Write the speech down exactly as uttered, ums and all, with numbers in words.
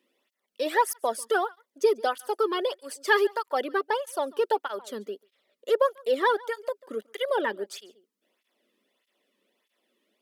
ଏହା ସ୍ପଷ୍ଟ ଯେ ଦର୍ଶକମାନେ ଉତ୍ସାହିତ କରିବା ପାଇଁ ସଂକେତ ପାଉଛନ୍ତି, ଏବଂ ଏହା ଅତ୍ୟନ୍ତ କୃତ୍ରିମ ଲାଗୁଛି।